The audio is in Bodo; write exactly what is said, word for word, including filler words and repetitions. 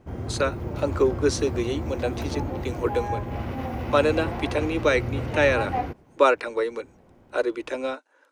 सा आंखौ गोसो गैयै मोन्दांथिजों लिंहरदोंमोन मानोना बिथांनि बाइकनि टायारा बार थांबायमोन आरो बिथाङा